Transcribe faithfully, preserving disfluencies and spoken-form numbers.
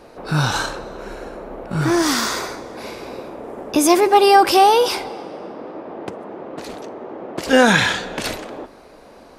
Is everybody okay?